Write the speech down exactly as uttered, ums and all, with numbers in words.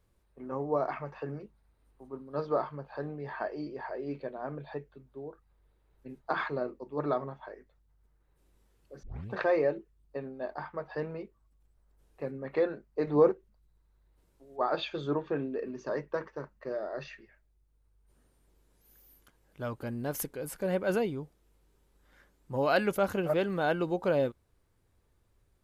اللي هو احمد حلمي. وبالمناسبه احمد حلمي حقيقي حقيقي كان عامل حته دور من احلى الادوار اللي عملها في حياته. بس تخيل ان احمد حلمي كان مكان ادوارد، وعاش في الظروف اللي اللي سعيد تكتك عاش فيها. لو كان نفس القصه كان هيبقى زيه. ما هو قال له في اخر الفيلم، قال له بكره هيبقى